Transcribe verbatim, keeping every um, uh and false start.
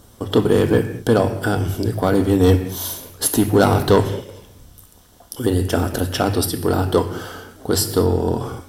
molto breve, però eh, nel quale viene stipulato, viene già tracciato, stipulato questo